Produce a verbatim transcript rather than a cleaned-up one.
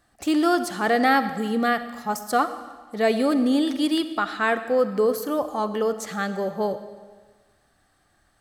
माथिल्लो झरना भुइँमा खस्छ र यो निलगिरी पाहाडको दोस्रो अग्लो छाँगो हो।